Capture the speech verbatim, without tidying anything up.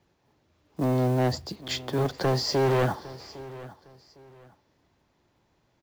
ненастье четвертая серия.